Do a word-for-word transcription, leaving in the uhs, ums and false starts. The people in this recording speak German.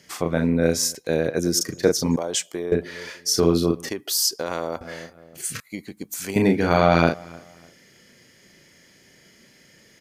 verwendest. Äh, also es gibt ja zum Beispiel so, so Tipps, äh, weniger